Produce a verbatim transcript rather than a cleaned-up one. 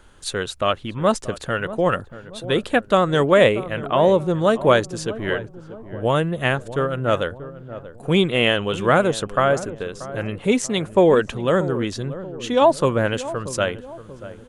Officers thought he must have turned a corner, so they kept on their way, and all of them likewise disappeared, one after another. Queen Anne was rather surprised at this, and in hastening forward to learn the reason, she also vanished from sight.